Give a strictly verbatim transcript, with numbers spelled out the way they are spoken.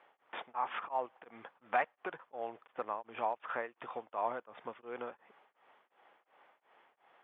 nasskaltem Wetter. Und der Name Schafskälte kommt daher, dass man früher